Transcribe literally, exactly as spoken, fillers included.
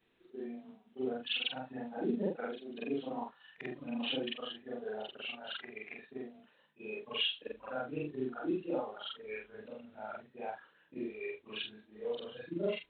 dudas de presencia en la línea a través del teléfono que ponemos a disposición de las personas que, que estén eh, pues, temporalmente en Galicia o las que retornen a Galicia eh, pues, desde otros destinos.